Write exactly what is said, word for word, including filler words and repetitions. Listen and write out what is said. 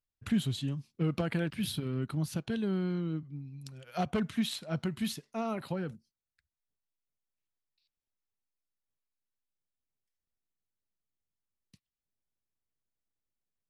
Plus aussi, hein. Euh, pas Canal Plus, euh, comment ça s'appelle euh, Apple Plus. Apple Plus, c'est incroyable.